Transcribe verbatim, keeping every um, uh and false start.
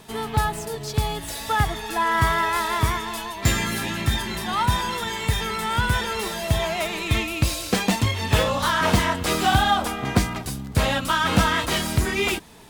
of us who chase butterflies always run away. No, I have to go where my mind is free.